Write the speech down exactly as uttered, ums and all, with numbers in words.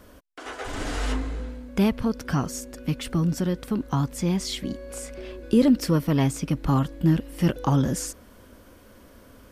Der Podcast wird gesponsert vom A C S Schweiz, ihrem zuverlässigen Partner für alles